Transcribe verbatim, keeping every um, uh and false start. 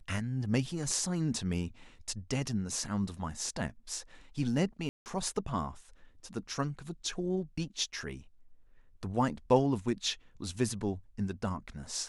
and, making a sign to me to deaden the sound of my steps, he led me across the path to the trunk of a tall beech tree, the white bole of which was visible in the darkness.